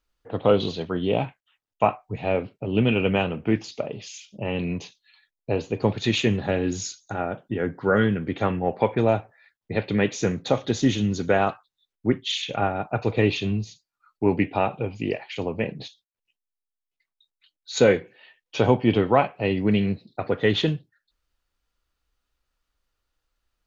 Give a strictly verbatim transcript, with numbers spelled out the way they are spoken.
proposals every year, but we have a limited amount of booth space. And as the competition has uh, you know, grown and become more popular, we have to make some tough decisions about which uh, applications will be part of the actual event. So to help you to write a winning application,